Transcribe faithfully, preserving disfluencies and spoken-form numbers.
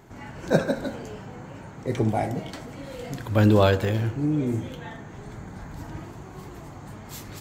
Eh, combine. Combine Duarte. Mm.